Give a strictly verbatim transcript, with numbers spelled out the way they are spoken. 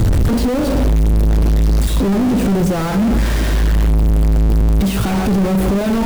diskutiert. Und ich würde sagen, ich fragte sogar vorher noch,